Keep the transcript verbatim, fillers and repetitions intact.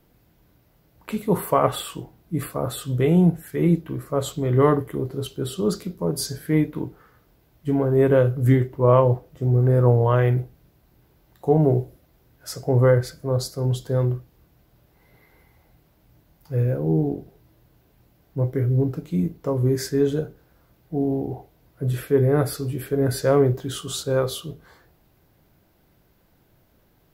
o que, que eu faço e faço bem feito e faço melhor do que outras pessoas que pode ser feito de maneira virtual, de maneira online, como essa conversa que nós estamos tendo. É o, uma pergunta que talvez seja o, a diferença, o diferencial entre sucesso